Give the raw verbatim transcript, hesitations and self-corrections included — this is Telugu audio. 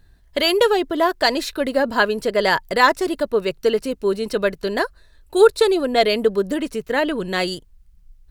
రెండు వైపులా కనిష్కుడిగా భావించగల రాచరికపు వ్యక్తులచే పూజించబడుతున్న, కూర్చొని ఉన్న రెండు బుద్ధుడి చిత్రాలు ఉన్నాయి.